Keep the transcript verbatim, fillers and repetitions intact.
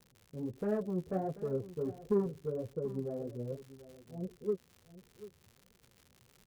in the sampling process, those tubes that I showed you all ago, and it's